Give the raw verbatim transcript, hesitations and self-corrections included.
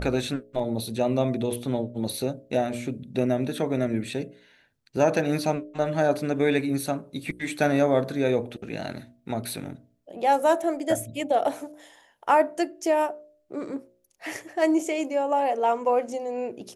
arkadaşın olması, candan bir dostun olması yani şu dönemde çok önemli bir şey. Zaten insanların hayatında böyle insan iki üç tane ya vardır ya yoktur yani maksimum. Ya zaten bir de sayı da arttıkça ı-ı. Hani şey diyorlar ya, Lamborghini'nin iki